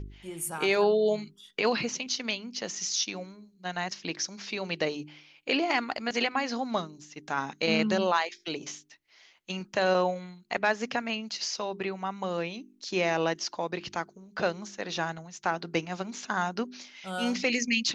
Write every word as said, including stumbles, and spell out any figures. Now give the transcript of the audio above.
Eu, Exatamente. eu recentemente assisti um na Netflix, um filme daí. Ele é, ma- mas ele é mais romance, tá? É The Hum, Life List. Então, é basicamente sobre uma mãe que ela descobre que tá com um câncer já num estado bem avançado. E ah, infelizmente